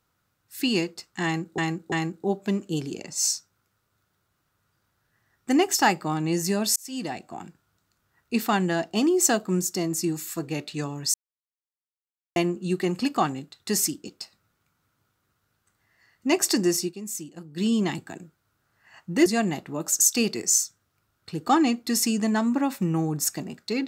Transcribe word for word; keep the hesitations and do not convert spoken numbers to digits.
Fiat, and, and, and OpenAlias. The next icon is your seed icon. If under any circumstance you forget your seed, then you can click on it to see it. Next to this, you can see a green icon. This is your network's status. Click on it to see the number of nodes connected